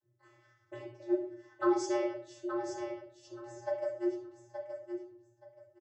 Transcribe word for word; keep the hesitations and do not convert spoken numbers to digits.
Ama şey, ama şey, sakız, sakız, sakız.